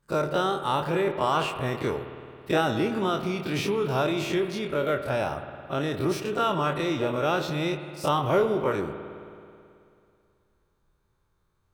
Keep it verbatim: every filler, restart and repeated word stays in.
કરતાં આખરે પાશ ફેંક્યો. ત્યાં લિંગમાંથી ત્રિશૂળધારી શિવજી પ્રગટ થયા અને ધૃષ્ટતા માટે યમરાજને સાંભળવું પડ્યું.